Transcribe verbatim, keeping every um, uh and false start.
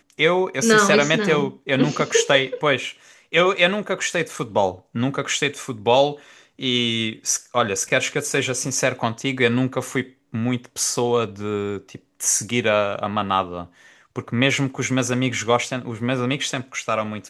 Eu, eu Não, isso sinceramente, não. eu, eu nunca gostei. Pois, eu, eu nunca gostei de futebol. Nunca gostei de futebol. E se- olha, se queres que eu seja sincero contigo, eu nunca fui muito pessoa de, tipo, de seguir a, a manada. Porque mesmo que os meus amigos gostem, os meus amigos sempre gostaram muito de